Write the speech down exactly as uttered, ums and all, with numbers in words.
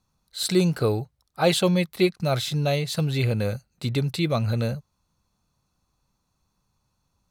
स्लिंखौ isometric नारसिननाय सोमजिहोनो दिदोमथि बांहोनो